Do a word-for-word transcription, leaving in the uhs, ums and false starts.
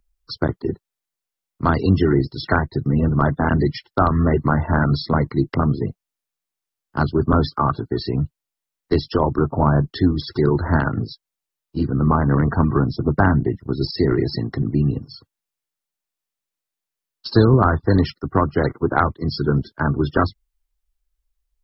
expected. My injuries distracted me, and my bandaged thumb made my hand slightly clumsy. As with most artificing, this job required two skilled hands. Even the minor encumbrance of a bandage was a serious inconvenience. Still, I finished the project without incident and was just